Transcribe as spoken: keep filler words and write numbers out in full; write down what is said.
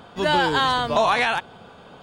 The, um, oh, I got